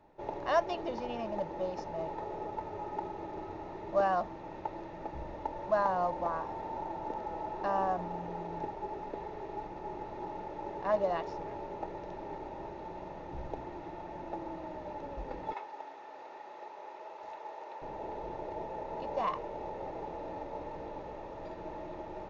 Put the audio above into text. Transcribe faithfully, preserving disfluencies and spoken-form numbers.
I don't think there's anything in the basement. Well, well, wow. Um, I'll get that soon. Get that.